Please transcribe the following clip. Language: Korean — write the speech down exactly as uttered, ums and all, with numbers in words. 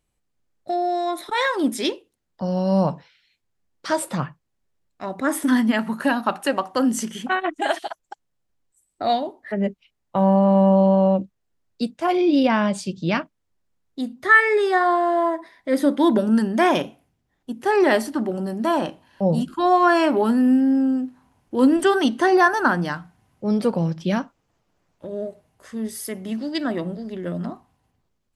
어, 서양이지? 어, 파스타. 어, 파스타 아니야. 뭐 그냥 갑자기 막 던지기. 어? 그러면, 어, 이탈리아식이야? 이탈리아에서도 먹는데, 이탈리아에서도 먹는데, 어, 이거의 원, 원조는 이탈리아는 아니야. 원조가 어디야? 어, 글쎄, 미국이나 영국이려나?